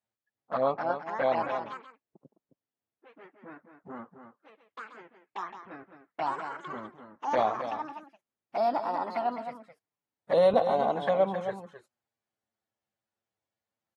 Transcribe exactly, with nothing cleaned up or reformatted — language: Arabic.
اه فعلا. مم. مم. فعلا. آه لا انا شغال مش آه لا انا شغال مش